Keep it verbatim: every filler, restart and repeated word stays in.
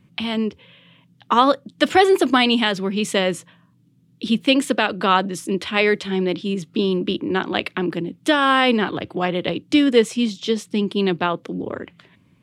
And all the presence of mind he has where he says he thinks about God this entire time that he's being beaten. Not like, I'm going to die, not like, why did I do this? He's just thinking about the Lord.